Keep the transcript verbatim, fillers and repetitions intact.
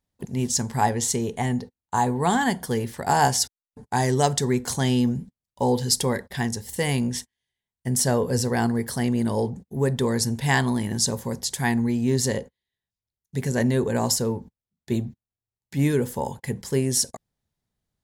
need some privacy. And ironically for us, I love to reclaim old historic kinds of things. And so it was around reclaiming old wood doors and paneling and so forth to try and reuse it, because I knew it would also be beautiful, could please